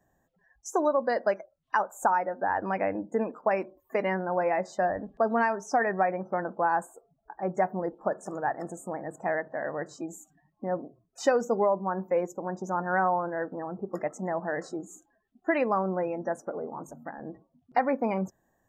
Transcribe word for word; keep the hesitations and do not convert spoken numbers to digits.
just a little bit like outside of that, and like I didn't quite fit in the way I should. But when I started writing Throne of Glass, I definitely put some of that into Celaena's character, where she's, you know, shows the world one face, but when she's on her own, or, you know, when people get to know her, she's pretty lonely and desperately wants a friend. Everything in